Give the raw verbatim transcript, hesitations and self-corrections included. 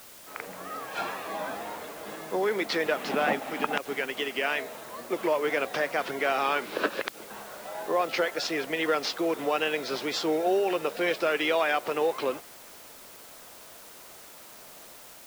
Well, when we turned up today, we didn't know if we were going to get a game. Looked like we were going to pack up and go home. We're on track to see as many runs scored in one innings as we saw all in the first O D I up in Auckland.